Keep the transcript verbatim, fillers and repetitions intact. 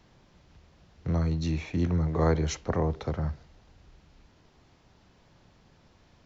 найди фильмы гарри шпротера